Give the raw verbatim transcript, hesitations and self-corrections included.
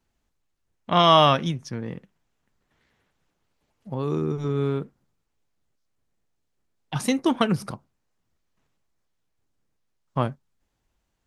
ああ、いいですよね。おー。あ、戦闘もあるんですか？はい。